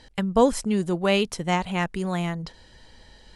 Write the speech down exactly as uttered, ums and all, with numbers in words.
and both knew the way to that happy land.